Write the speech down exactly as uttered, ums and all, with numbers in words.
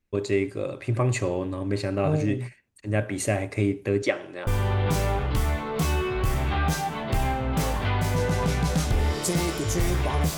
我这个乒乓球，然后没想到他去哦，参加比赛还可以得奖这样。这个翅膀